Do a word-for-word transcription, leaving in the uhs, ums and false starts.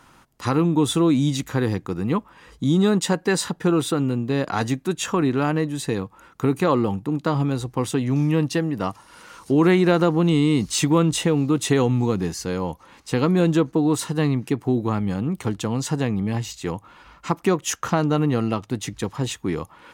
다른 곳으로 이직하려 했거든요. 이 년 차 때 사표를 썼는데 아직도 처리를 안 해주세요. 그렇게 얼렁뚱땅하면서 벌써 육 년째입니다. 오래 일하다 보니 직원 채용도 제 업무가 됐어요. 제가 면접 보고 사장님께 보고하면 결정은 사장님이 하시죠. 합격 축하한다는 연락도 직접 하시고요.